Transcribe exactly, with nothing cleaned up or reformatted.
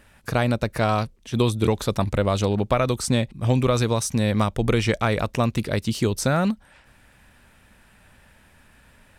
krajina taká, že dosť drog sa tam preváža, lebo paradoxne Honduras je vlastne, má pobrežie aj Atlantik, aj Tichý oceán.